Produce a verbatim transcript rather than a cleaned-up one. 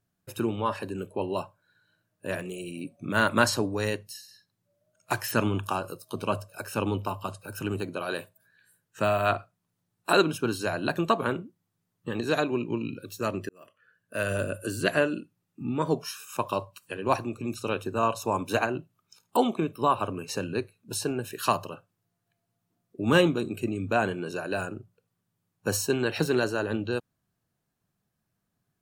تلوم واحد انك والله يعني ما ما سويت اكثر من قدراتك، اكثر من طاقتك، اكثر من تقدر عليه. فهذا بالنسبه للزعل. لكن طبعا يعني زعل والاعتذار انتظار. آه الزعل ما هو فقط يعني الواحد ممكن ينتظر اعتذار سواء بزعل او ممكن يتظاهر انه يسلك بس انه في خاطره، وما يمكن ينبان انه زعلان بس ان الحزن لا زال عنده.